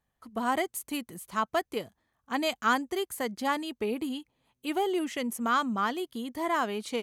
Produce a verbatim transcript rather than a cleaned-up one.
ભારત સ્થિત સ્થાપત્ય અને આંતરિક સજ્જાની પેઢી ઇવોલ્યુશન્સમાં માલિકી ધરાવે છે.